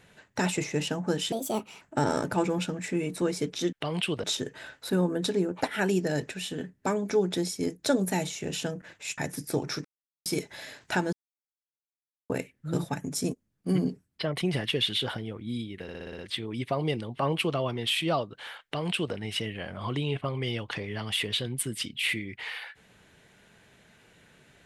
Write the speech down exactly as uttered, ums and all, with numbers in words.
大学学生或者是一些呃高中生去做一些支帮助的事，所以我们这里有大力的就是帮助这些正在学生孩子走出界，他们会和环境，嗯。嗯这样听起来确实是很有意义的，就一方面能帮助到外面需要的帮助的那些人，然后另一方面又可以让学生自己去